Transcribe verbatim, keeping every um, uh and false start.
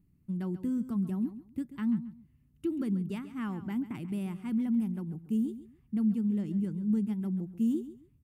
đầu tư con giống, thức ăn. Trung bình giá hào bán tại bè hai mươi lăm nghìn đồng một ký, nông dân lợi nhuận mười nghìn đồng một ký.